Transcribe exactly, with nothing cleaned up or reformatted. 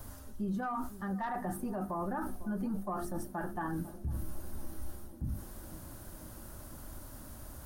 I jo, encara que siga pobre, no tinc forces per tant.